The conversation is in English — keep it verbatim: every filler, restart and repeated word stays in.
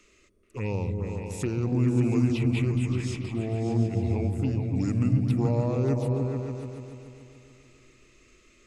Uh, family relationships are strong and healthy. Women thrive.